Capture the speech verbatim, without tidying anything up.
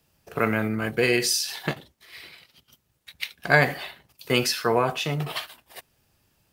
put them in my base. All right. Thanks for watching.